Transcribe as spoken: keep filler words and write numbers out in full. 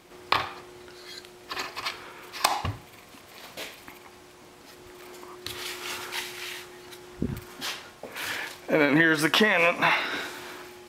And then here's the cannon.